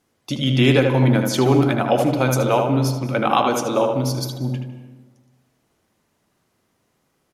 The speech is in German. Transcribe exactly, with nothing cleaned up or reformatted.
Die Idee der Kombination einer Aufenthaltserlaubnis und einer Arbeitserlaubnis ist gut.